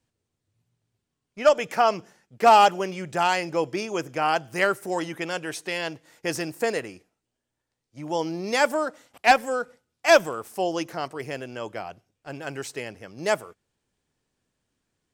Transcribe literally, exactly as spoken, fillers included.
You don't become God when you die and go be with God, therefore you can understand His infinity. You will never, ever, ever fully comprehend and know God and understand Him. Never.